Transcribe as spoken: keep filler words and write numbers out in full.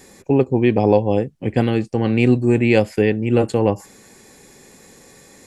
করলে খুবই ভালো হয়। ওইখানে ওই যে তোমার নীলগিরি আছে, নীলাচল আছে।